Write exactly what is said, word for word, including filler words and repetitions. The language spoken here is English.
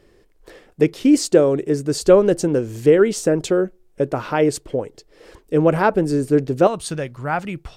The keystone is the stone that's in the very center at the highest point. And what happens is they're developed so that gravity